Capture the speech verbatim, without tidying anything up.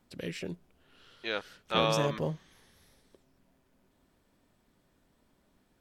estimation. Yeah. For um, example.